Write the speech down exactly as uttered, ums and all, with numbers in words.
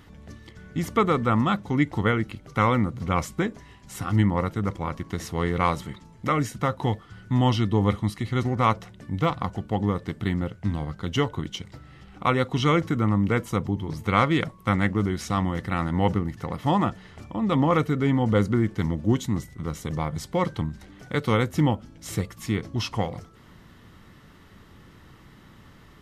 Ispada da ma koliko veliki talenat da ste, sami morate da platite svoj razvoj. Da li se tako može do vrhunskih rezultata? Da, ako pogledate primer Novaka Đokovića. Ali ako želite da nam deca budu zdravija, da ne gledaju samo ekrane mobilnih telefona, onda morate da im obezbedite mogućnost da se bave sportom. Eto, recimo, sekcije u školama.